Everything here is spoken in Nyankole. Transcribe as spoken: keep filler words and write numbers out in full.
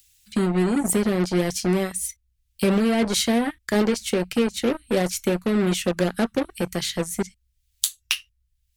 ibiri z'erangi ya kinyaasi. Emwe yagishara kandi ekicweka ekyo yakiteeka omu maisho ga apple etashazire.